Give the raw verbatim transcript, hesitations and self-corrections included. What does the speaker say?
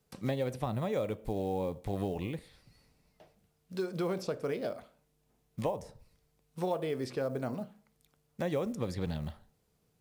Men jag vet inte fan hur man gör det på, på volley. Du, du har inte sagt vad det är. Vad? Vad det är vi ska benämna. Nej, jag vet inte vad vi ska benämna.